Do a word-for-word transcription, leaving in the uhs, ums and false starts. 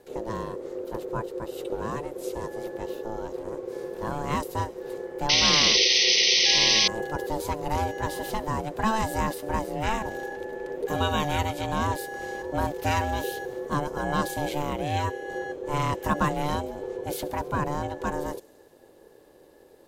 que transporte particular, etcétera, de pessoas, né? Então essa tem uma é, importância grande para a sociedade. Para o Exército Brasileiro, é uma maneira de nós mantermos a, a nossa engenharia é, trabalhando e se preparando para as atividades.